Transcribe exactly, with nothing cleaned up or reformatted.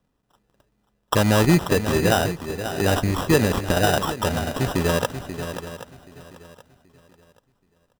Como dice Ciudad, las misiones estarán con ansiedad.